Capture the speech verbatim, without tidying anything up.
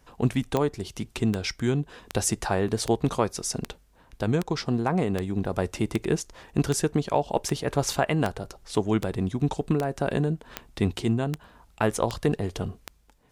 und wie deutlich die Kinder spüren, dass sie Teil des Roten Kreuzes sind. Da Mirko schon lange in der Jugendarbeit tätig ist, interessiert mich auch, ob sich etwas verändert hat, sowohl bei den JugendgruppenleiterInnen, den Kindern als auch den Eltern.